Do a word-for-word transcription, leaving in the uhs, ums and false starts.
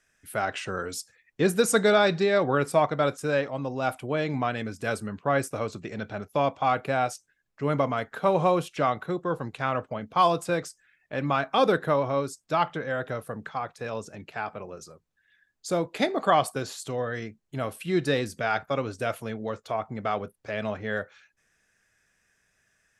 manufacturers. Is this a good idea? We're going to talk about it today on The Left Wing. My name is Desmond Price, the host of the Independent Thought Podcast, joined by my co-host, John Cooper from Counterpoint Politics, and my other co-host, Doctor Erica from Cocktails and Capitalism. So came across this story, you know, a few days back, thought it was definitely worth talking about with the panel here.